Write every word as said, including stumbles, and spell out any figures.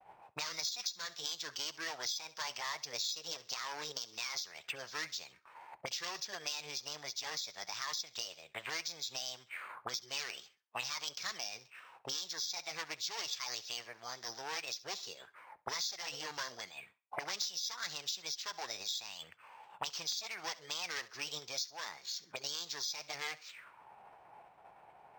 Now in the sixth month the angel Gabriel was sent by God to a city of Galilee named Nazareth, to a virgin, betrothed to a man whose name was Joseph, of the house of David. The virgin's name was Mary. When having come in, the angel said to her, Rejoice, highly favored one, the Lord is with you. Blessed are you among women. But when she saw him, she was troubled at his saying, and considered what manner of greeting this was. Then the angel said to her,